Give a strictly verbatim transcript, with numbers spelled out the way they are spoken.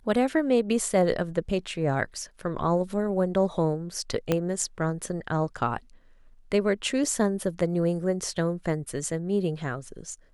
Whatever may be said of the patriarchs, from Oliver Wendell Holmes to Amos Bronson Alcott, they were true sons of the New England stone fences and meeting houses.